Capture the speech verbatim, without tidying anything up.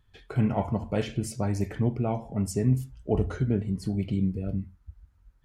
Können auch noch beispielsweise Knoblauch und Senf oder Kümmel hinzugegeben werden.